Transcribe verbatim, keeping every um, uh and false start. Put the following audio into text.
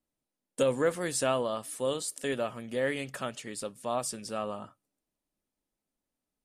The river Zala flows through the Hungarian countries of Vas and Zala.